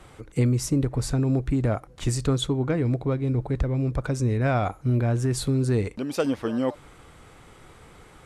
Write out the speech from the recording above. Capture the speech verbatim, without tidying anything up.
Emisinde kosa n'omupiira Kizito Nsubuga y'omu ku bagenda okwetaba mu mpaka zino era ng'azeesunze.